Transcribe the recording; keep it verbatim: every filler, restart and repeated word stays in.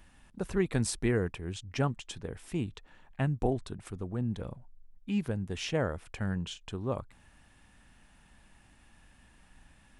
The three conspirators jumped to their feet and bolted for the window. Even the sheriff turned to look.